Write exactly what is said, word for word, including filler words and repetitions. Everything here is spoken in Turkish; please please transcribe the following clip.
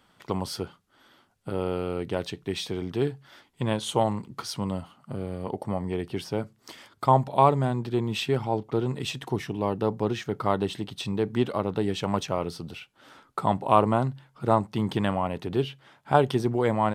açıklaması e, gerçekleştirildi. Yine son kısmını e, okumam gerekirse. Camp Armen direnişi halkların eşit koşullarda barış ve kardeşlik içinde bir arada yaşama çağrısıdır. Camp Armen, Hrant Dink'in emanetidir. Herkesi bu emanet